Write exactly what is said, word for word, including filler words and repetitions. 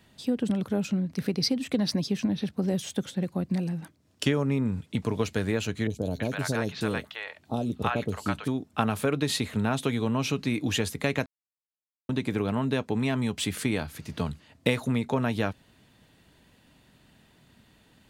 τους να ολοκληρώσουν τη φοιτησή τους και να συνεχίσουν στις σπουδές τους στο εξωτερικό την Ελλάδα. Και ο νυν Υπουργός Παιδείας, ο κ. Φερακάκης, αλλά και, αλλά και άλλοι προκάτοχοι του, αναφέρονται συχνά στο γεγονός ότι ουσιαστικά οι κατηγορούνται και διοργανώνονται από μία μειοψηφία φοιτητών. Έχουμε εικόνα για